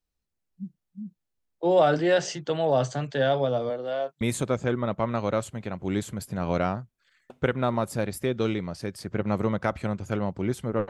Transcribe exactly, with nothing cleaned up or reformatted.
Ω, Aldria sí tomo bastante agua, la verdad. Εμείς όταν θέλουμε να πάμε να αγοράσουμε και να πουλήσουμε στην αγορά, πρέπει να ματσαριστεί η εντολή μας, έτσι. Πρέπει να βρούμε κάποιον να το θέλουμε να πουλήσουμε, πρέπει